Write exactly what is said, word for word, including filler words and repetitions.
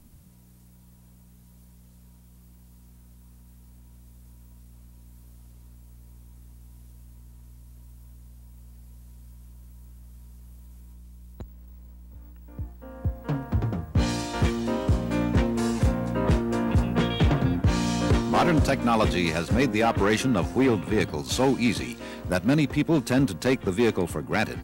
Modern technology has made the operation of wheeled vehicles so easy that many people tend to take the vehicle for granted.